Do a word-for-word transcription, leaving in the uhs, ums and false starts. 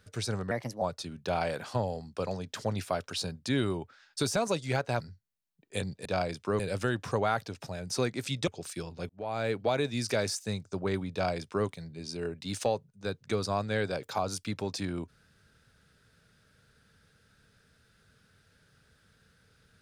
percent of Americans want to die at home, but only twenty-five percent do. So it sounds like you have to have and die is broken, a very proactive plan. So like if you don't field, like why why do these guys think the way we die is broken? Is there a default that goes on there that causes people to